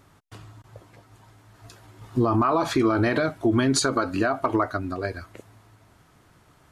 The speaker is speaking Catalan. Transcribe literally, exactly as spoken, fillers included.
La mala filanera comença a vetllar per la Candelera.